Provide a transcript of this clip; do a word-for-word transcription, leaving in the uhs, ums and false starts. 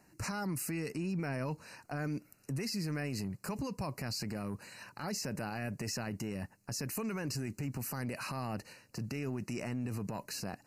Pam, for your email. Um, this is amazing. A couple of podcasts ago, I said that I had this idea. I said, fundamentally, people find it hard to deal with the end of a box set.